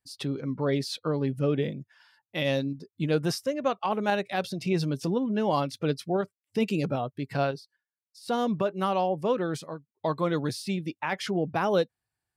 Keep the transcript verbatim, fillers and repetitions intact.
to embrace early voting. And, you know, this thing about automatic absenteeism, it's a little nuanced, but it's worth thinking about because some, but not all voters are, are going to receive the actual ballot